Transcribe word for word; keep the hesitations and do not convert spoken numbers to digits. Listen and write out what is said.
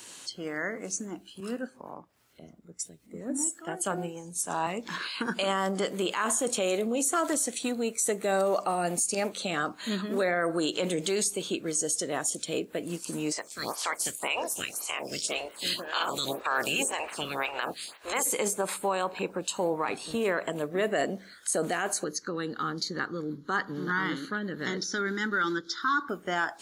here. Isn't that beautiful? It looks like this. That's on the inside. And the acetate, and we saw this a few weeks ago on Stamp Camp, mm-hmm. where we introduced the heat-resistant acetate, but you can use it for all sorts of things, like sandwiching mm-hmm. uh, little birdies and coloring them. This is the foil paper toll right here, and the ribbon, so that's what's going on to that little button right. on the front of it. And so remember, on the top of that